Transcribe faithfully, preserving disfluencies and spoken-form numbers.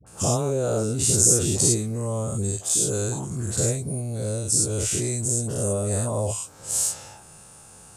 Frage ist es nur mit äh, Getränken äh, zu verstehen sind, aber wir haben auch